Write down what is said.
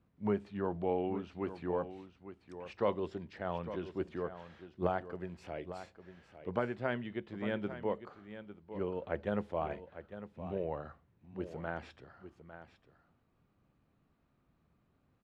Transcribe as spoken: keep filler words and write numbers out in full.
with your woes, with, with your, woes, with your struggles and challenges, struggles with and your challenges, lack, with your of insights. lack of insights. But by the time you get to, the the, end, of the book, the end of the book, you'll identify, you'll identify more, more with the Master. With the Master.